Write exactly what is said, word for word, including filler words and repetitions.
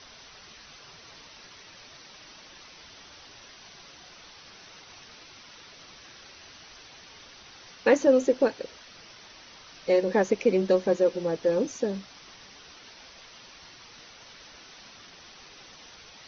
Mas você não se... co- É, no caso, você queria então fazer alguma dança?